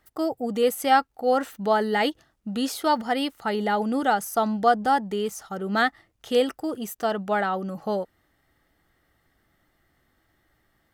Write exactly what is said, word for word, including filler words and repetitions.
को उद्देश्य कोर्फबललाई विश्वभरि फैलाउनु र सम्बद्ध देशहरूमा खेलको स्तर बढाउनु हो।